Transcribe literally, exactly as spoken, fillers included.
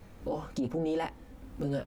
โอ้กี่พรุ่งนี้แหละมึงอะ